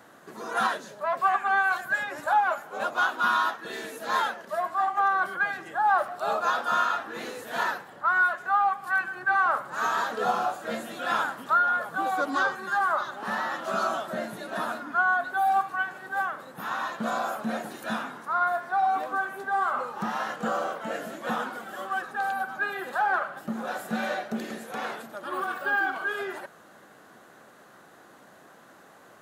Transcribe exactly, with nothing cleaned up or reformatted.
Courage! Obama, please help! Obama, please help! Obama, please help! Obama, please help! Ado président! Ado président! Ado président! Ado président! Ado président! Ado président! Ado président! Ado président! U S A, please help! U S A, please help! U S A, please help!